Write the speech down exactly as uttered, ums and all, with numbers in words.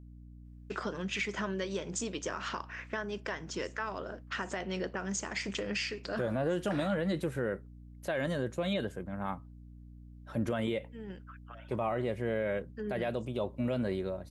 可能只是他们的演技比较好，让你感觉到了他在那个当下是真实的。对，那就证明人家就是在人家的专业的水平上很专业，嗯，对吧？而且是大家都比较公认的一个